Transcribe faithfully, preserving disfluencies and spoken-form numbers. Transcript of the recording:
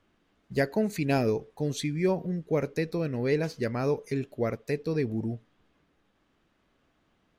Ya confinado, concibió un cuarteto de novelas llamado "El cuarteto de Burú".